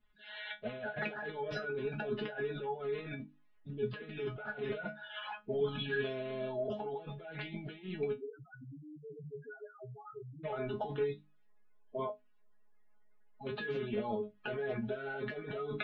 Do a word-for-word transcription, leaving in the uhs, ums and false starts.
آه، الحلو مثلا اللي انت قلت لي عليه اللي هو ايه، الميدان اللي في بحري ده، و- وخروجات بقى جرين باي وعند كوبري. اه، وتيفلي، اه تمام، ده جامد قوي.